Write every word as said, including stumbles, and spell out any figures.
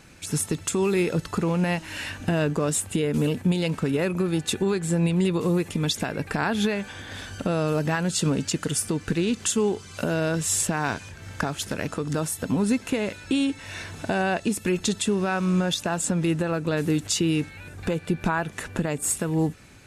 Što ste čuli od Krune, gost je Miljenko Jergović, uvek zanimljivo, uvek ima šta da kaže. Lagano ćemo ići kroz tu priču sa, kao što rekao, dosta muzike i ispričat ću vam šta sam videla gledajući Peti park predstavu